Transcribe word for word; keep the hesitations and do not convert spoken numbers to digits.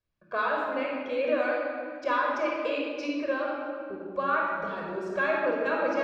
काळफुडें केरळ, च्याचें एक चिक्र उपाट धादोसकाय भरता म्हज्यान.